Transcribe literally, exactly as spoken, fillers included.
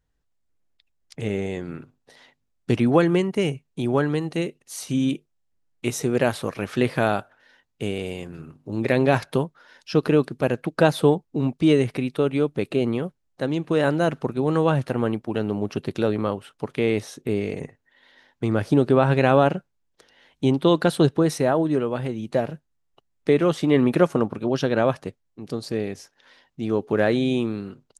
Em, pero igualmente, igualmente, si ese brazo refleja em, un gran gasto, yo creo que para tu caso, un pie de escritorio pequeño también puede andar, porque vos no vas a estar manipulando mucho teclado y mouse, porque es, eh, me imagino que vas a grabar y en todo caso después ese audio lo vas a editar, pero sin el micrófono, porque vos ya grabaste. Entonces, digo, por ahí.